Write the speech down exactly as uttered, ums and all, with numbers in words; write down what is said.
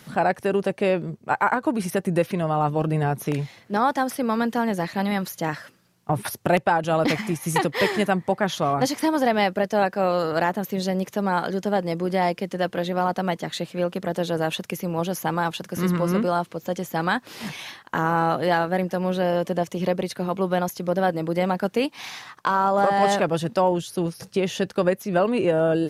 charakteru také... A ako by si sa ty definovala v ordinácii? No, tam si momentálne zachraňujem vzťah. Prepáč, ale tak ty si si to pekne tam pokašľala. No však samozrejme, preto ako rátam s tým, že nikto ma ľutovať nebude, aj keď teda prežívala tam aj ťažšie chvíľky, pretože za všetky si môže sama a všetko si mm-hmm. spôsobila v podstate sama. A ja verím tomu, že teda v tých rebríčkoch obľúbenosti bodovať nebudem ako ty. Ale... No, počkaj, bože, to už sú tiež všetko veci veľmi uh,